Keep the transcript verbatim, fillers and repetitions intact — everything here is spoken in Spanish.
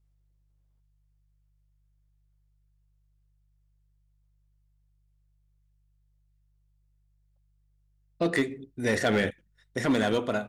Ok, déjame, déjame la veo para,